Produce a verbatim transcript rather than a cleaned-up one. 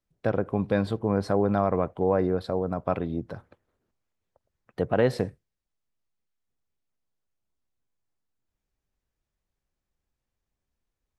Te recompenso con esa buena barbacoa y esa buena parrillita. ¿Te parece?